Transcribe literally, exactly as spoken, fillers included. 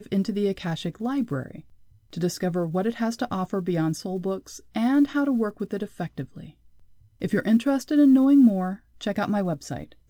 into the Akashic Library to discover what it has to offer beyond soul books and how to work with it effectively. If you're interested in knowing more, check out my website,